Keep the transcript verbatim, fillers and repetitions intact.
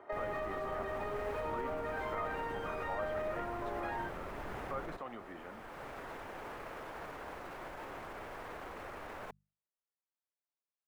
Focused on your vision.